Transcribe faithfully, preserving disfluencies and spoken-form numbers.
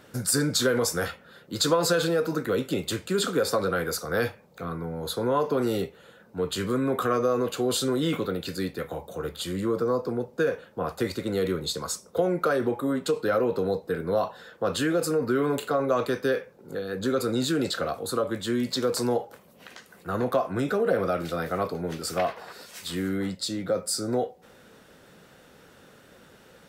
全然違いますね。一番最初にやった時は一気にじゅっキロ近く痩せたんじゃないですかね。あの、その後に、もう自分の体の調子のいいことに気づいて、これ重要だなと思って、まあ定期的にやるようにしてます。今回僕ちょっとやろうと思ってるのは、まあじゅうがつの土曜の期間が明けて、えー、じゅうがつにじゅうにちからおそらくじゅういちがつのなのか、むいかぐらいまであるんじゃないかなと思うんですが、じゅういちがつの